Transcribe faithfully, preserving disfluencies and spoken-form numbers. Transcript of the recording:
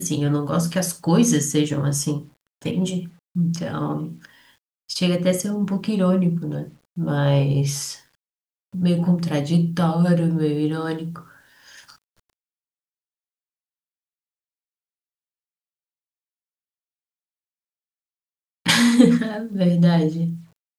assim, eu não gosto que as coisas sejam assim, entende? Então, chega até a ser um pouco irônico, né? Mas meio contraditório, meio irônico. Verdade.